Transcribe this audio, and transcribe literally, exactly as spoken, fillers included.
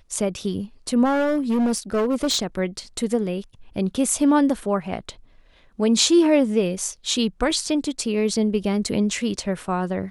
said he, "tomorrow you must go with the shepherd to the lake and kiss him on the forehead." When she heard this, she burst into tears and began to entreat her father.